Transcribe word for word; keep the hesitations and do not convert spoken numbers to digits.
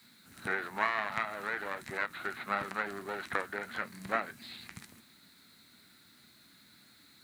There's a mile-high radar gap, so it's not maybe we better start doing something about it.